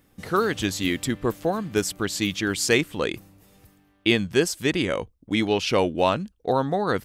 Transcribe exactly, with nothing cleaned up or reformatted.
encourages you to perform this procedure safely. In this video, we will show one or more of